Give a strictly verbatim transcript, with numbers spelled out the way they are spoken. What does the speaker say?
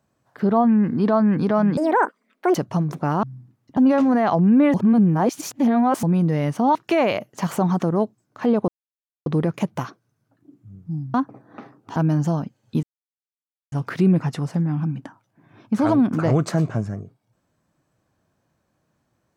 그런 이런 이런 이유로 재판부가 판결문의 엄밀 전문 나이스 대응과 범위 내에서 쉽게 작성하도록 하려고 노력했다. 음. 하면서 이 그림을 가지고 설명을 합니다. 이 소송 강, 강우찬 네. 판사님.